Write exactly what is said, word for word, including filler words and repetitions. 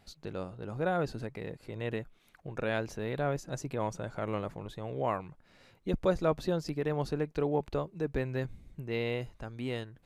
de los, de los graves, o sea que genere un realce de graves, así que vamos a dejarlo en la función warm. Y después la opción si queremos electro u opto depende de también